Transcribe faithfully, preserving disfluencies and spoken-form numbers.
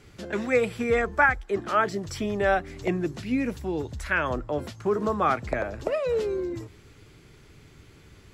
And we're here back in Argentina in the beautiful town of Purmamarca. Whee!